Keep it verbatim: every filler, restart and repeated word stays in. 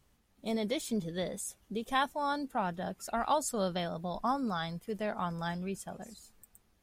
In addition to this, Decathlon products are also available online through their online resellers.